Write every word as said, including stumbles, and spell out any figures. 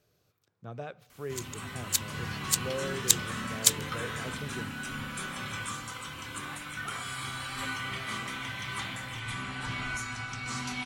Now that phrase repent, it's Lord is involved, right? I was thinking,